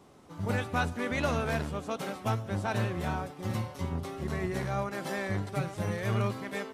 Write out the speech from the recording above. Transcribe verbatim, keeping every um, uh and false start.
Uno es para escribir los versos, otro es para empezar el viaje. Y me llega un efecto al cerebro que me